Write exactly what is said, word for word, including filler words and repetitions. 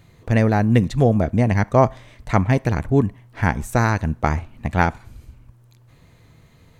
ภายในเวลาหนึ่งชั่วโมงแบบนี้นะครับก็ทำให้ตลาดหุ้นหายซ่ากันไปนะครับ